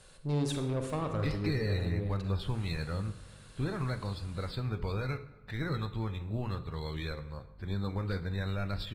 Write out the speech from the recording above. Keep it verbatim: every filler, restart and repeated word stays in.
es que cuando asumieron tuvieron una concentración de poder que creo que no tuvo ningún otro gobierno, teniendo en cuenta que tenían la nación